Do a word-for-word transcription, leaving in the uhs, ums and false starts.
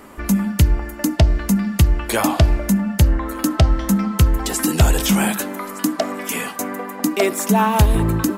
Go. Just another track. Yeah. It's like